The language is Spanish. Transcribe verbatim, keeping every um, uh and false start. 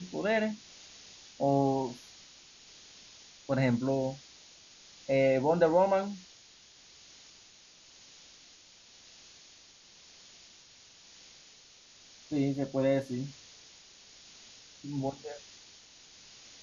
poderes. O, por ejemplo, eh, Wonder Woman. Sí, se puede decir. Wonder-